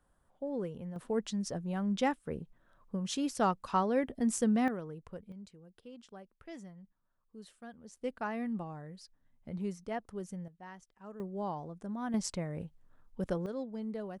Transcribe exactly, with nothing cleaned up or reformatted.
wholly in the fortunes of young Geoffrey, whom she saw collared and summarily put into a cage-like prison, whose front was thick iron bars, and whose depth was in the vast outer wall of the monastery, with a little window at